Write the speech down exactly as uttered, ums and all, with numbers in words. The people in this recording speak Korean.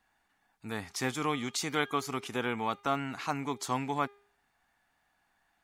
네, 제주로 유치될 것으로 기대를 모았던 한국 정보화